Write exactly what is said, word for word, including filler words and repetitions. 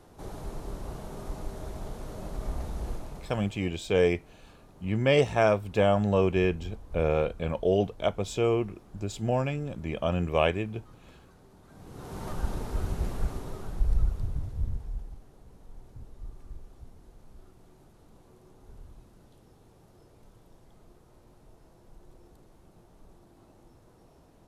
coming to you to say you may have downloaded uh, an old episode this morning, The Uninvited.